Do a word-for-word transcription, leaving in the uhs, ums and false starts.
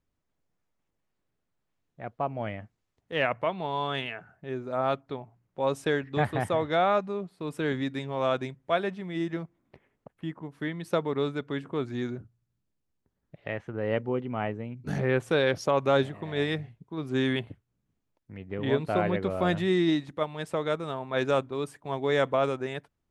É a pamonha. É a pamonha, exato. Pode ser doce ou salgado, sou servido enrolado em palha de milho, fico firme e saboroso depois de cozido. Essa daí é boa demais, hein? Essa é saudade de comer, É, inclusive. me deu E eu não sou vontade muito fã agora. de, de pamonha salgada, não, mas a doce com a goiabada dentro.